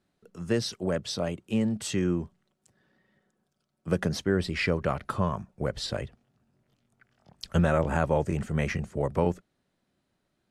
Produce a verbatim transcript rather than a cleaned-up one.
this website into the conspiracy show dot com website, and that'll have all the information for both